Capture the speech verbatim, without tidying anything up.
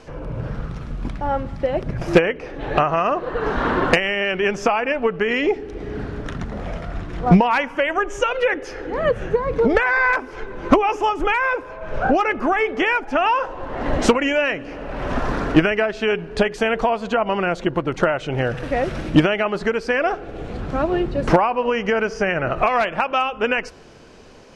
Um, thick. Thick, uh-huh. And inside it would be Love my favorite subject. Yes, exactly. Math! Who else loves math? What a great gift, huh? So what do you think? You think I should take Santa Claus's job? I'm going to ask you to put the trash in here. Okay. You think I'm as good as Santa? Probably. Just Probably good as Santa. All right, how about the next